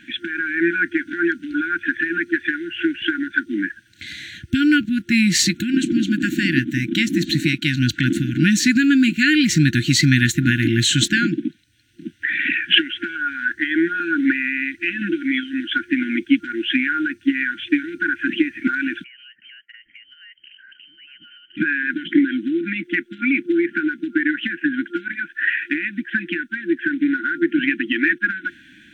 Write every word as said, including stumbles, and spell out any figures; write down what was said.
Καλησπέρα Έμιλα και χρόνια πολλά σε σένα και σε όσους μας ακούνε. Πάνω από τις εικόνες που μας μεταφέρατε και στις ψηφιακές μας πλατφόρμες, είδαμε μεγάλη συμμετοχή σήμερα στην παρέλαση, σωστά? Σωστά, Έμα, με έντονη όμως αστυνομική παρουσία, αλλά και αυστηρότερα σε σχέση με άλλες εδώ στη Μελβούρνη, και πολλοί που ήρθαν από περιοχές της Βικτόριας έδειξαν και απέδειξαν την αγάπη τους για τα γενέτερα.